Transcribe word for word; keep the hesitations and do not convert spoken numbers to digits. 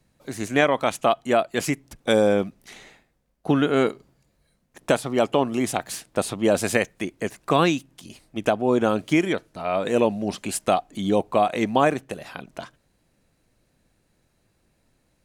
Siis nerokasta ja, ja sitten kun ö, tässä on vielä ton lisäksi, tässä on vielä se setti, että kaikki, mitä voidaan kirjoittaa Elon Muskista, joka ei mairittele häntä,